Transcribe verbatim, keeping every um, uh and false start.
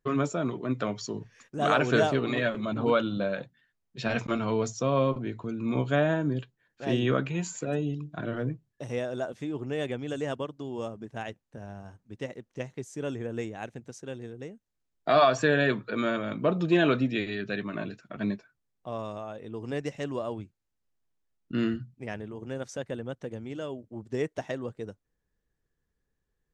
تقول مثلا وانت مبسوط. لا لا عارف ولا في و... اغنيه من و... هو ال... مش عارف من هو السابق المغامر في ايوه. وجه السيل، عارف دي؟ هي لا، في اغنيه جميله ليها برضو، آه، بتاعت آه، بتح... بتحكي السيره الهلاليه. عارف انت السيره الهلاليه؟ اه سير برضه دينا الوديدي تقريبا قالتها غنتها. اه الاغنيه دي حلوه قوي. امم يعني الاغنيه نفسها كلماتها جميله و- وبدايتها حلوه كده.